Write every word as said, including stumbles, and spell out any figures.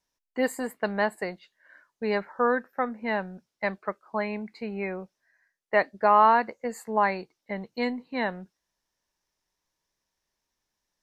This is the message we have heard from him and proclaim to you, that God is light, and in him